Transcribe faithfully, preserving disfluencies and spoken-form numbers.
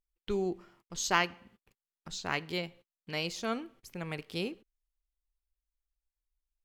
του Osage Nation στην Αμερική.